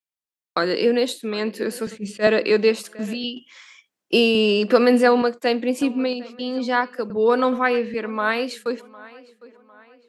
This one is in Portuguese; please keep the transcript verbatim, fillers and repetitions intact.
Olha, eu neste momento, eu sou sincera, eu desde que vi, e pelo menos é uma que tem princípio, meio e fim, já acabou, não vai haver mais, foi